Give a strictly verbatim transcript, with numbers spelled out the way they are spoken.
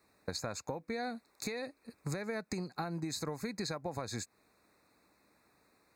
στα Σκόπια και βέβαια την αντιστροφή της απόφασης